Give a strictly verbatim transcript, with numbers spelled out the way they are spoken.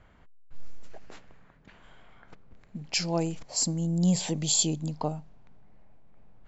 джой смени собеседника